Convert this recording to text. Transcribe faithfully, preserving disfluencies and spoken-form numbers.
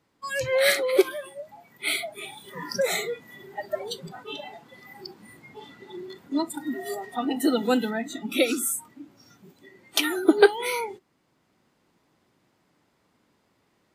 I'm not talking to you, I'm talking to the One Direction case.